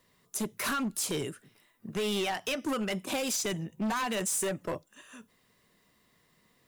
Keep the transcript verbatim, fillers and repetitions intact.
to come to. The uh, implementation, not as simple.